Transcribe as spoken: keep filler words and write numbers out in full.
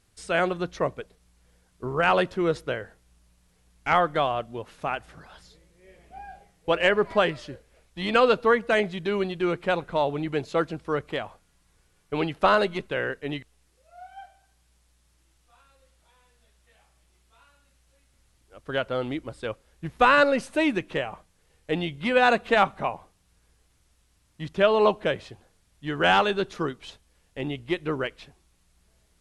sound of the trumpet, rally to us there. Our God will fight for us. Whatever place you. Do you know the three things you do when you do a cattle call when you've been searching for a cow? And when you finally get there and you I forgot to unmute myself. You finally see the cow and you give out a cow call. You tell the location. You rally the troops and you get direction.